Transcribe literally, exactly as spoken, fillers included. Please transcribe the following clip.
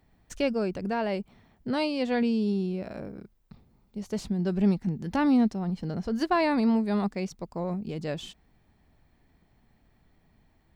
i tak dalej. No i jeżeli e, jesteśmy dobrymi kandydatami, no to oni się do nas odzywają i mówią, okej, spoko, jedziesz.